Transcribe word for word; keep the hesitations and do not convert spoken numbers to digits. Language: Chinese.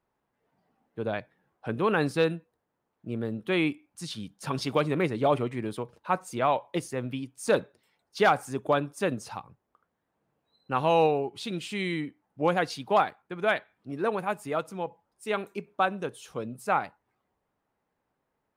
对不对？很多男生，你们对自己长期关系的妹子要求，觉得说他只要 S M V 正，价值观正常，然后兴趣不会太奇怪，对不对？你认为他只要这么这样一般的存在，